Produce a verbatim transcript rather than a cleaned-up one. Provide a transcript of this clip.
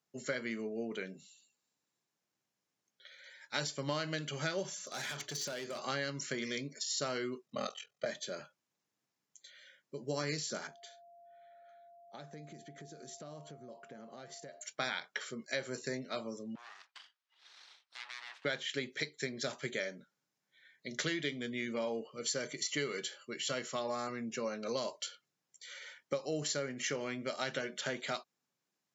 very rewarding. As for my mental health, I have to say that I am feeling so much better. But why is that? I think it's because at the start of lockdown, I stepped back from everything other than work. Gradually picked things up again, including the new role of circuit steward, which so far I'm enjoying a lot, but also ensuring that I don't take up